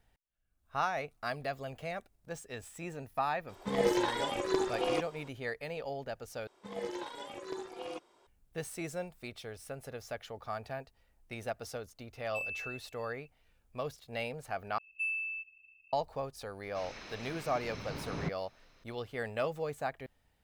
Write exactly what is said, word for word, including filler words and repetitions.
Hi, I'm Devlin Camp. This is season five of Cool Serial, but you don't need to hear any old episodes. This season features sensitive sexual content. These episodes detail a true story. Most names have not. All quotes are real. The news audio clips are real. You will hear no voice actors.